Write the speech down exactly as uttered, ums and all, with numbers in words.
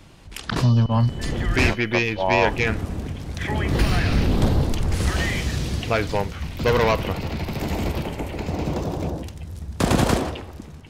Only one. B, B, B, it's B again. Nice bomb. Dobra łatwa.